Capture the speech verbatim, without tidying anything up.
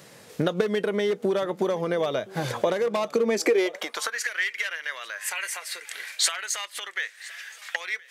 नब्बे मीटर में ये पूरा का पूरा होने वाला है। और अगर बात करूं मैं इसके रेट की, तो सर इसका रेट क्या रहने वाला है? साढ़े सात सौ रुपये। साढ़े सात सौ रुपये। और ये